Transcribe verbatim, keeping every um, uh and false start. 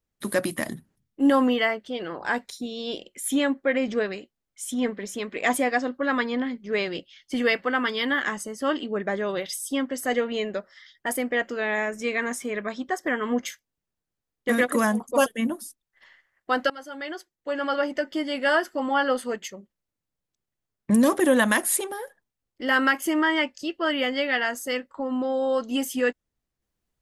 tu capital? No, mira que no. Aquí siempre llueve. Siempre, siempre. Así haga sol por la mañana, llueve. Si llueve por la mañana, hace sol y vuelve a llover. Siempre está lloviendo. Las temperaturas llegan a ser bajitas, pero no mucho. Yo Ay, creo que es como ¿cuánto al por- menos? ¿cuánto más o menos? Pues lo más bajito que he llegado es como a los ocho. No, pero la máxima. La máxima de aquí podría llegar a ser como dieciocho.